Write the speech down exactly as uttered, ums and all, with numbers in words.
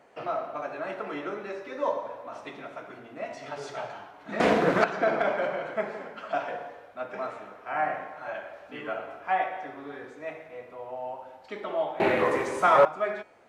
まあバカじゃない人もいるんですけど、まあ素敵な作品にね、確かにね、はい、なってますよ。はいはい、リーダー。はい、ということでですね、えっとチケットも絶賛発売中。